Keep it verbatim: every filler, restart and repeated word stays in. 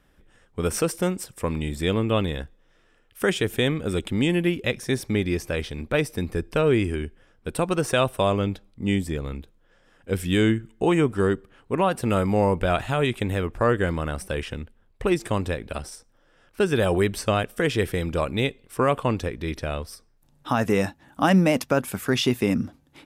with assistance from New Zealand On Air. Fresh F M is a community access media station based in Te Tauihu, the top of the South Island, New Zealand. If you or your group would like to know more about how you can have a program on our station, please contact us. Visit our website fresh f m dot net for our contact details. Hi there, I'm Matt Budd for Fresh F M.